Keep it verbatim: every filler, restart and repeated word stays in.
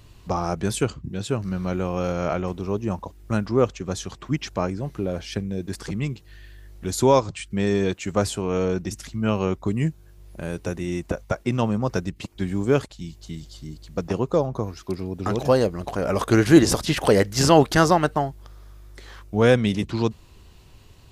Bah, bien sûr, bien sûr, même à l'heure euh, à l'heure d'aujourd'hui, encore plein de joueurs. Tu vas sur Twitch, par exemple, la chaîne de streaming. Le soir, tu te mets, tu vas sur euh, des streamers euh, connus. Euh, t'as des, t'as, t'as énormément, t'as des pics de viewers qui, qui, qui, qui battent des records encore jusqu'au jour d'aujourd'hui. Incroyable, incroyable. Alors que le jeu, il est sorti, je crois, il y a dix ans ou quinze ans maintenant. Ouais, mais il est toujours